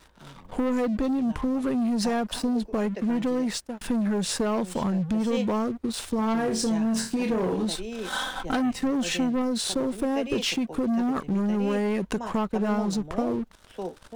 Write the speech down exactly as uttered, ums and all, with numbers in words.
who had been improving his absence by greedily stuffing herself on beetle bugs, flies, and mosquitoes, until she was so fat that she could not run away at the crocodile's approach.